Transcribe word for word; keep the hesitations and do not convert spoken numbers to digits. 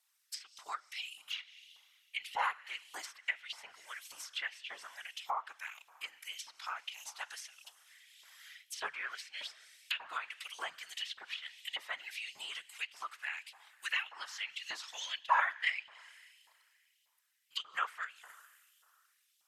support page. In fact, they list every single one of these gestures I'm going to talk about in this podcast episode. So, dear listeners, I'm going to put a link in the description, and if any of you need a quick look back without listening to this whole entire thing, look no further.